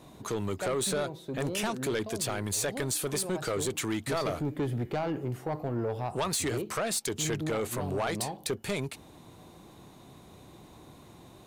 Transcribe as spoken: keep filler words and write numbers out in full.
mucosa and calculate the time in seconds for this mucosa to recolor. Once you have pressed, it should go from white to pink